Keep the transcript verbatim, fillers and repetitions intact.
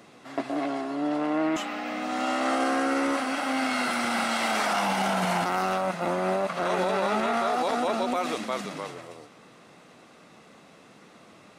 Oh, oh, oh, oh, oh, oh, pardon, pardon, pardon.